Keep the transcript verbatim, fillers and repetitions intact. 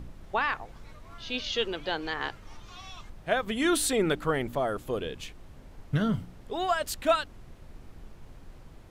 Wow. She shouldn't have done that. Have you seen the crane fire footage? No. Let's cut